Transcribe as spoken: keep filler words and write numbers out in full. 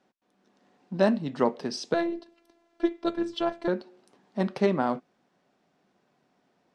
Then he dropped his spade, picked up his jacket, and came out.